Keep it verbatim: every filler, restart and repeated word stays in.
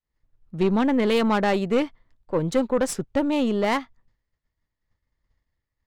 விமான நிலையமாடா இது? கொஞ்சம் கூட சுத்தமே இல்ல.